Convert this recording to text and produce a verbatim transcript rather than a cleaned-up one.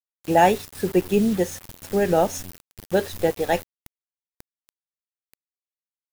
Gleich zu Beginn des Thrillers wird der Direktor